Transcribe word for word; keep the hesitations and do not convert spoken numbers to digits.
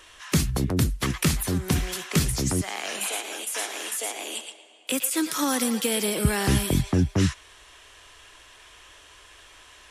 It's important, get it right.